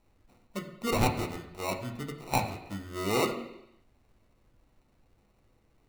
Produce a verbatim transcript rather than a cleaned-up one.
Adopt it, adopt it to the policy, what?